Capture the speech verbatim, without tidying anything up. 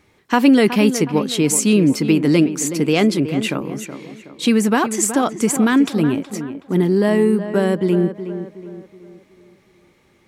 Having located what she assumed to be the links to the engine controls, she was about to start dismantling it when a low, burbling